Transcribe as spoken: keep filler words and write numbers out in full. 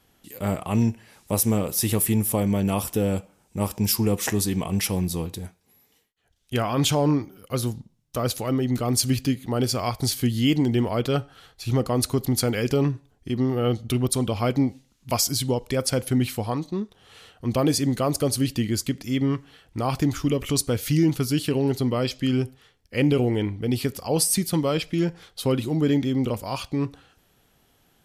äh, an, was man sich auf jeden Fall mal nach der nach dem Schulabschluss eben anschauen sollte. Ja, anschauen, also da ist vor allem eben ganz wichtig, meines Erachtens für jeden in dem Alter, sich mal ganz kurz mit seinen Eltern eben äh, drüber zu unterhalten, was ist überhaupt derzeit für mich vorhanden. Und dann ist eben ganz, ganz wichtig, es gibt eben nach dem Schulabschluss bei vielen Versicherungen zum Beispiel Änderungen. Wenn ich jetzt ausziehe zum Beispiel, sollte ich unbedingt eben darauf achten,